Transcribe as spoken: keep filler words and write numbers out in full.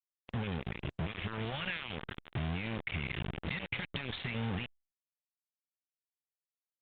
For one hour, you can. Introducing the